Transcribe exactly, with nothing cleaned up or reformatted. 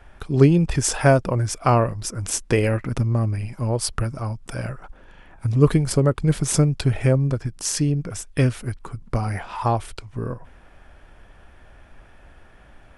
leaned his head on his arms and stared at the mummy all spread out there, and looking so magnificent to him that it seemed as if it could buy half the world.